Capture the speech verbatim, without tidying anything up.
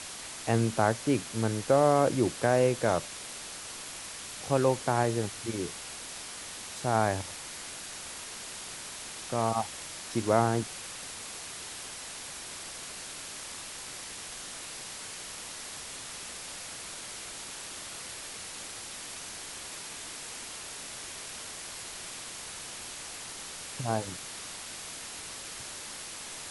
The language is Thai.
แอนตาร์กติกมันก็อยู่ใกล้กับขั้วโลกใต้ใช่ไหมพี่ใช่ครับก็คิดว่าใช่